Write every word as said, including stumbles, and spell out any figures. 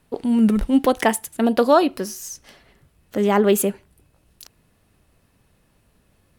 un, un podcast. Se me antojó y pues, pues ya lo hice.